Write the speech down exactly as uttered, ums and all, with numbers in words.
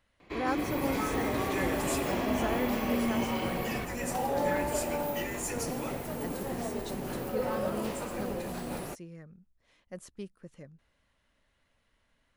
Around someone's desire to be satisfied and to beseech him to give him leave of him to see him and speak with him.